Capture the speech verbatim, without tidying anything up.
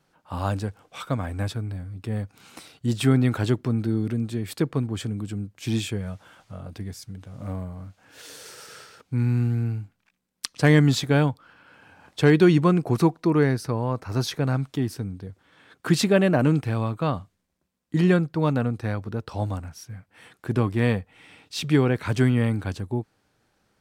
아, 이제 화가 많이 나셨네요. 이게 이지호님 가족분들은 이제 휴대폰 보시는 거 좀 줄이셔야 아, 되겠습니다. 어. 음, 장현민 씨가요. 저희도 이번 고속도로에서 다섯 시간 함께 있었는데요. 그 시간에 나눈 대화가 일 년 동안 나눈 대화보다 더 많았어요. 그 덕에 십이월에 가족여행 가자고